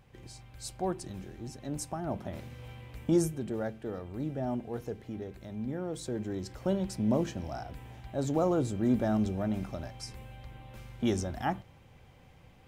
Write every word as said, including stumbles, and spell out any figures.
sports injuries, and spinal pain. He's the director of Rebound Orthopedic and Neurosurgery's Clinics Motion Lab, as well as Rebound's running clinics. He is an active